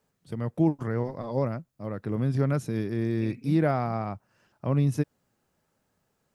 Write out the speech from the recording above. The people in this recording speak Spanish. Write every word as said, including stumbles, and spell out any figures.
se me ocurre ahora, ahora que lo mencionas, eh, eh, ir a, a un incendio